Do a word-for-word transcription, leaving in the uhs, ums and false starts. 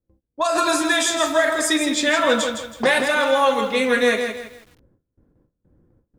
Welcome to this edition of Reckless Eating Challenge. Matt Time along with Gamer Nick.